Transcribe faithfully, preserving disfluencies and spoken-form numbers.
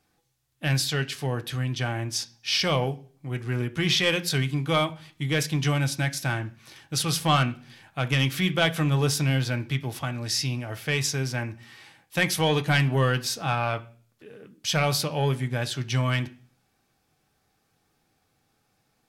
and search for Touring Giants Show. We'd really appreciate it. So you can go, you guys can join us next time. This was fun, uh, getting feedback from the listeners and people finally seeing our faces. And thanks for all the kind words. Uh, shout outs to all of you guys who joined.